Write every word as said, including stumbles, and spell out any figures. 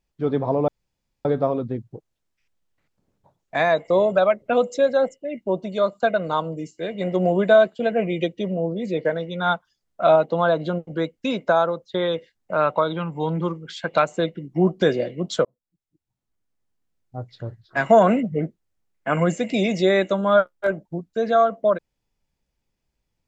যদি ভালো লাগে তাহলে দেখবো। হ্যাঁ, তো ব্যাপারটা হচ্ছে জাস্ট এই প্রতীকী অর্থে একটা নাম দিছে, কিন্তু মুভিটা অ্যাকচুয়ালি একটা ডিটেকটিভ মুভি, যেখানে কিনা আহ, তোমার একজন ব্যক্তি তার হচ্ছে আহ, কয়েকজন বন্ধুর সা- কাছে একটু ঘুরতে যায়, বুঝছো। আচ্ছা আচ্ছা। এখন হই- এখন হয়েছে কি যে তোমার ঘুরতে যাওয়ার পরে